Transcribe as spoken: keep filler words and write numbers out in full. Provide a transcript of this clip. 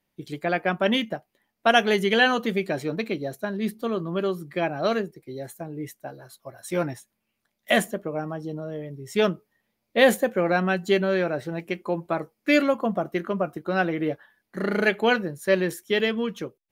y clica la campanita para que les llegue la notificación de que ya están listos los números ganadores, de que ya están listas las oraciones. Este programa lleno de bendición, este programa lleno de oración, hay que compartirlo, compartir, compartir con alegría. Recuerden, se les quiere mucho.